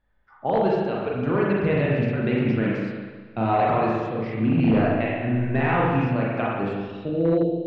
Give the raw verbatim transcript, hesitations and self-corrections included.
all this stuff. But during the pandemic, he started making drinks uh, like on his social media, and now he's like got this whole